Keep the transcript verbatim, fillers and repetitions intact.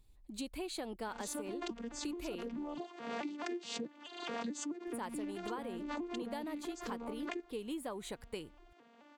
जिथे शंका असेल तिथे चाचणीद्वारे निदानाची खात्री केली जाऊ शकते.